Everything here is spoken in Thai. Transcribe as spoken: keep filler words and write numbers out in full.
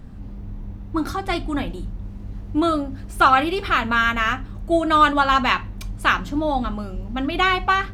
มึงเข้าใจกูหน่อยดิมึงสองอาทิตย์ที่ผ่านมานะกูนอนวันละแบบสามชั่วโมงอะมึงมันไม่ได้ปะ